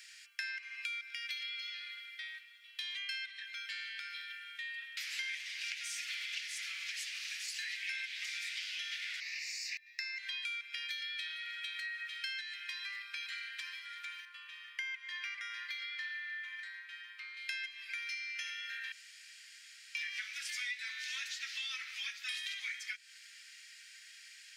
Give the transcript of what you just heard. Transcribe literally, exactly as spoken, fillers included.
Watch the bottom, watch those points.